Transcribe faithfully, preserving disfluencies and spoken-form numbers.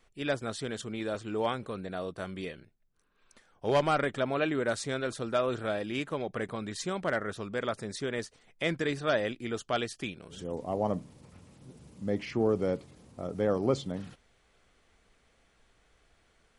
y las Naciones Unidas lo han condenado también. Obama reclamó la liberación del soldado israelí como precondición para resolver las tensiones entre Israel y los palestinos. You know, I want to make sure that uh, they are listening.